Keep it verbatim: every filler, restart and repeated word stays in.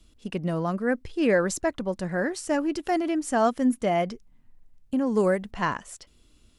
He could no longer appear respectable to her, so he defended himself instead in a lurid past.